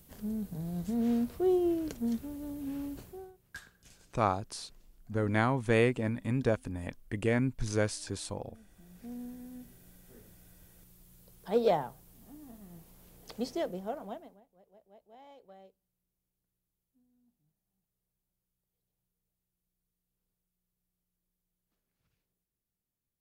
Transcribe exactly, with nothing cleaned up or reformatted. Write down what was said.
Thoughts, though now vague and indefinite, again possessed his soul. Hãy vào. Be still. Be hold on. Wait a minute. Wait. Wait. Wait. Wait. Wait. Wait.